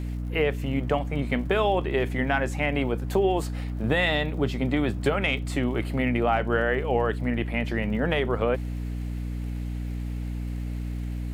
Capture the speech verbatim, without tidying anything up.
If you don't think you can build, if you're not as handy with the tools, then what you can do is donate to a community library or a community pantry in your neighborhood.